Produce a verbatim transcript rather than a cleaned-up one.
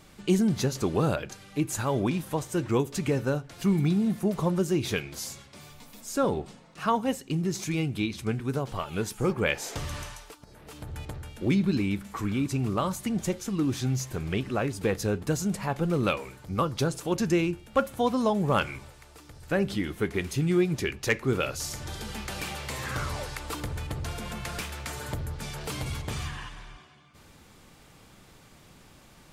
isn't just a word, it's how we foster growth together through meaningful conversations. So, how has industry engagement with our partners progressed? We believe creating lasting tech solutions to make lives better doesn't happen alone, not just for today, but for the long run. Thank you for continuing to tech with us.